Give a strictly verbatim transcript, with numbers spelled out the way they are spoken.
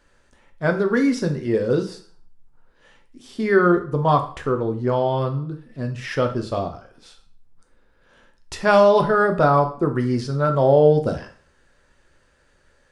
And the reason is, here the Mock Turtle yawned and shut his eyes. Tell her about the reason and all that.